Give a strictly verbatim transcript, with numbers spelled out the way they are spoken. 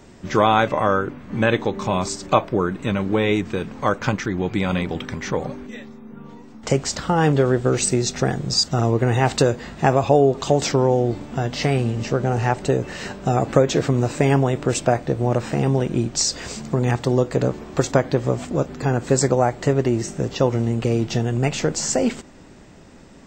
drive our medical costs upward in a way that our country will be unable to control. It takes time to reverse these trends. Uh, we're going to have to have a whole cultural uh, change. We're going to have to uh, approach it from the family perspective, what a family eats. We're going to have to look at a perspective of what kind of physical activities the children engage in and make sure it's safe.